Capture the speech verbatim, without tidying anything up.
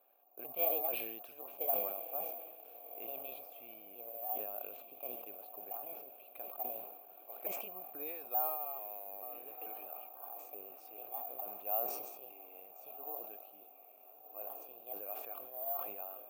Le pèlerinage, j'ai toujours fait dans mon enfance, et, mais je suis euh, à l'hospitalité vasco-béarnaise depuis quatre années. Qu'est-ce qui vous plaît dans le pèlerinage? ah, C'est l'ambiance, c'est l'ourde qui... Voilà, il y a de la ferveur, il y a